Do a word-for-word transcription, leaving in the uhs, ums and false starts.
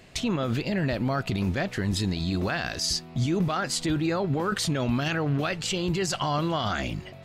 team of internet marketing veterans in the U S, U-Bot Studio works no matter what changes online.